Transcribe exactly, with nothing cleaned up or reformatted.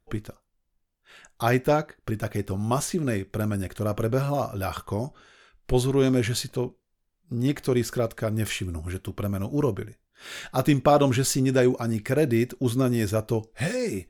dopyta. Aj tak, pri takejto masívnej premene, ktorá prebehla ľahko, pozorujeme, že si to niektorí skrátka nevšimnú, že tú premenu urobili. A tým pádom, že si nedajú ani kredit, uznanie za to, hej,